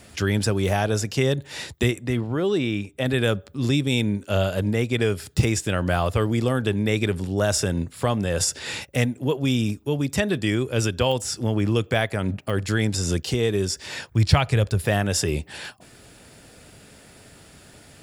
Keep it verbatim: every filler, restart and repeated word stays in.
dreams that we had as a kid, they they really ended up leaving a, a negative taste in our mouth, or we learned a negative lesson from this. And what we what we tend to do as adults when we look back on our dreams as a kid is we chalk it up to fantasy.